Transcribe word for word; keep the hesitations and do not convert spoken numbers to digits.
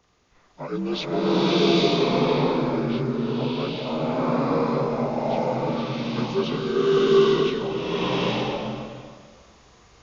In this moment, and visit